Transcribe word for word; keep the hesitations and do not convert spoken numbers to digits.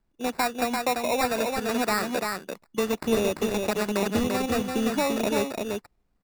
me falta un poco, o bueno, lo estoy mejorando, desde que, desde que me vino y nos dijo, él, él,